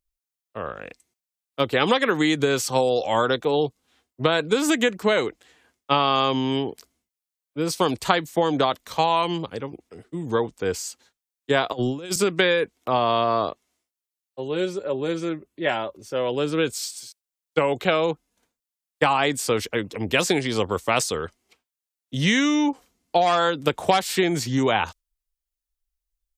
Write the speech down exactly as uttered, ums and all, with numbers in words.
All right. Okay, I'm not going to read this whole article, but this is a good quote. Um, this is from typeform dot com. I don't know who wrote this. Yeah, Elizabeth, uh, Eliz Elizabeth, yeah, so Elizabeth Stokoe died, so she, I'm guessing she's a professor. You are the questions you ask.